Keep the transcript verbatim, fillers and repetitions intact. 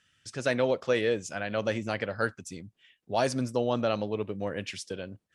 just because I know what Klay is and I know that he's not going to hurt the team. Wiseman's the one that I'm a little bit more interested in.